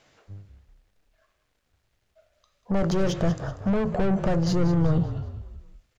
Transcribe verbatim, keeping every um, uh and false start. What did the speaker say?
Надежда, мой ком подземной.